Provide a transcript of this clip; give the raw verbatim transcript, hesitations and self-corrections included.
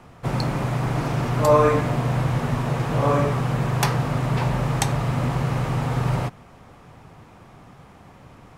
Ơi ơi